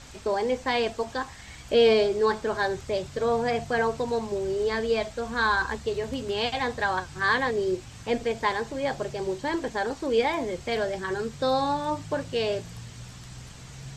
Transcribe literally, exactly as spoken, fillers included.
en esa época eh, nuestros ancestros eh, fueron como muy abiertos a, a que ellos vinieran, trabajaran y empezaran su vida, porque muchos empezaron su vida desde cero, dejaron todo porque